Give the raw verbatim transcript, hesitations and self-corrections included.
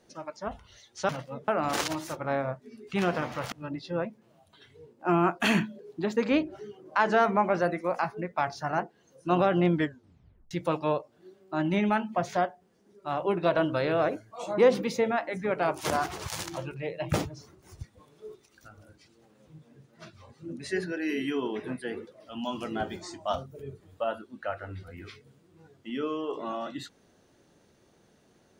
स्वागत छ सर। म तपाईँलाई तीनवटा प्रश्न गर्नेछु है। जस्तै कि आज मगर जातिको आफ्नै पाठशाला मगर निम्बे सिपलको निर्माण पश्चात उद्घाटन भयो है। यस विषयमा एक दुईवटा कुरा हजुरले राख्नुहोस्। विशेष गरी यो जुन चाहिँ मगर नाविक सिपालको आज उद्घाटन भयो, यो